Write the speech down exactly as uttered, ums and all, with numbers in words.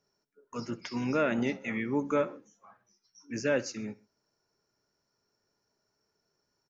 ngo dutunganye ibibuga bizakinirwaho